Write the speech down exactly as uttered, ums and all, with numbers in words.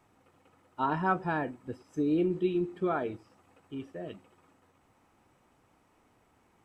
"I have had the same dream twice," he said.